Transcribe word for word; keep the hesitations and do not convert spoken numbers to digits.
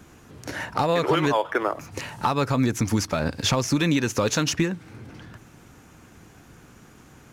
Aber in kommen Ulm wir, auch, genau. Aber kommen wir zum Fußball. Schaust du denn jedes Deutschlandspiel?